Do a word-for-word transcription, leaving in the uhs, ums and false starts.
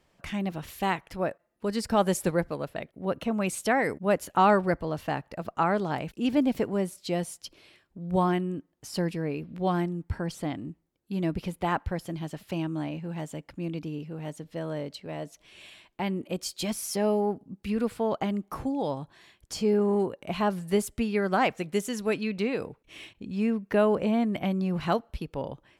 kind of effect, what we'll just call this the ripple effect. What can we start? What's our ripple effect of our life? Even if it was just one surgery, one person, you know, because that person has a family, who has a community, who has a village, who has, and it's just so beautiful and cool to have this be your life. Like, this is what you do. You go in and you help people.